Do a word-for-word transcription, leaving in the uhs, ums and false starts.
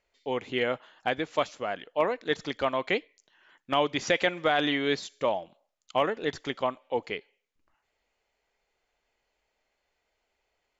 over here as the first value. All right, let's click on OK. Now the second value is Tom. All right, let's click on OK.